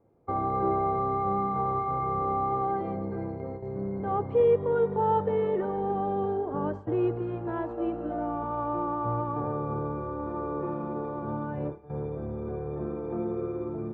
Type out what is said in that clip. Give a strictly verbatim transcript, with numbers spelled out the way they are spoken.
The people far below are sleeping as we fly.